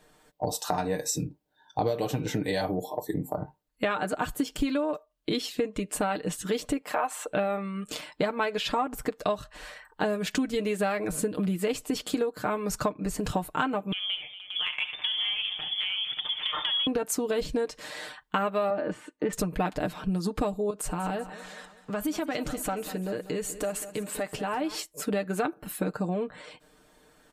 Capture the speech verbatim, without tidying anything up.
Australier essen. Aber Deutschland ist schon eher hoch auf jeden Fall. Ja, also achtzig Kilo. Ich finde, die Zahl ist richtig krass. Ähm, wir haben mal geschaut, es gibt auch ähm, Studien, die sagen, es sind um die sechzig Kilogramm. Es kommt ein bisschen drauf an, ob man dazu rechnet. Aber es ist und bleibt einfach eine super hohe Zahl. Was ich aber interessant finde, ist, dass im Vergleich zu der Gesamtbevölkerung